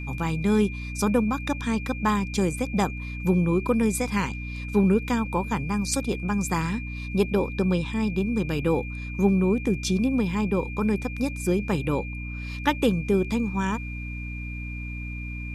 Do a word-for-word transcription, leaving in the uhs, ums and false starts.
Ở vài nơi, gió Đông Bắc cấp hai, cấp ba, trời rét đậm, vùng núi có nơi rét hại. Vùng núi cao có khả năng xuất hiện băng giá, nhiệt độ từ mười hai đến mười bảy độ, vùng núi từ chín đến mười hai độ, có nơi thấp nhất dưới bảy độ. Các tỉnh từ Thanh Hóa